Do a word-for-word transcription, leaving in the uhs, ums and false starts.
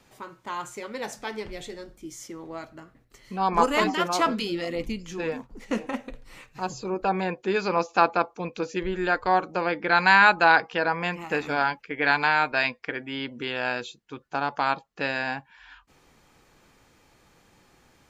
Fantastica, a me la Spagna piace tantissimo, guarda. No, ma vorrei andarci sono... a vivere, ti giuro. Sì, sì, assolutamente. Io sono stata appunto Siviglia, Cordova e Granada, chiaramente eh. c'è anche Granada, è incredibile, c'è tutta la parte